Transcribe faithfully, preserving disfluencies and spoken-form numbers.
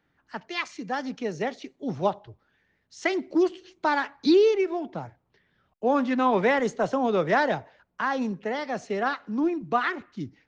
até a cidade que exerce o voto, sem custos para ir e voltar. Onde não houver estação rodoviária, a entrega será no embarque